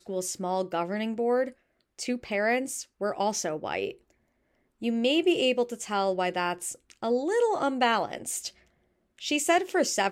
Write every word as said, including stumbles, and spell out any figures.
school's small governing board, two parents were also white. You may be able to tell why that's a little unbalanced. She said for several